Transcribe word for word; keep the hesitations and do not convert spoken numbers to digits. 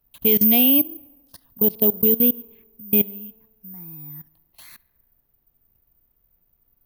His name was the Willy-Nilly Man.